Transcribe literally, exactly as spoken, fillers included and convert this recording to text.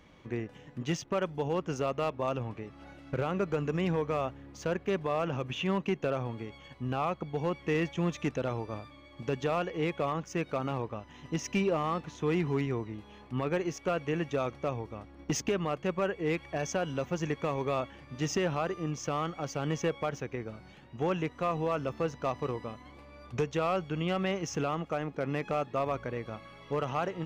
जिस पर बहुत ज़्यादा बाल होंगे। रंग गंधमी होगा। सर के बाल हबशियों की तरह होंगे। नाक बहुत तेज़ चोंच की तरह होगा। दज्जाल एक आंख से काना होगा। इसकी आंख सोई हुई होगी मगर इसका दिल जागता होगा। इसके माथे पर एक ऐसा लफ्ज़ लिखा होगा जिसे हर इंसान आसानी से पढ़ सकेगा। वो लिखा हुआ लफ्ज़ काफिर होगा। दज्जाल दुनिया में इस्लाम कायम करने का दावा करेगा और हर